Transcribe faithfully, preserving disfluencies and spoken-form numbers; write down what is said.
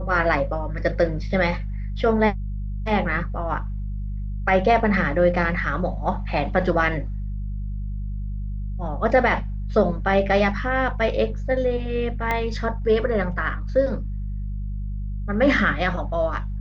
บาไหล่ปอมันจะตึงใช่ไหมช่วงแรกแรกนะปออะไปแก้ปัญหาโดยการหาหมอแผนปัจจุบันหมอก็จะแบบส่งไปกายภาพไปเอ็กซเรย์ไปช็อตเวฟอะไรต่างๆซึ่งมันไม่หายอะของปออะ